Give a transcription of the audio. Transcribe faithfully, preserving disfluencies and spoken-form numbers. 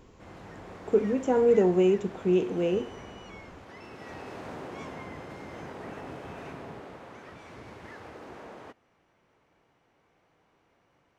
Could you tell me the way to Create Way?